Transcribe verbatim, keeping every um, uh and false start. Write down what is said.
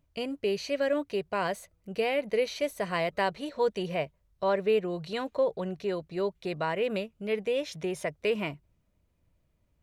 इन पेशेवरों के पास गैर दृश्य सहायता भी होती है और वे रोगियों को उनके उपयोग के बारे में निर्देश दे सकते हैं।